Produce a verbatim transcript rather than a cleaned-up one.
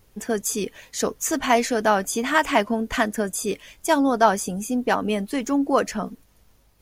测器首次拍摄到其他太空探测器降落到行星表面最终过程。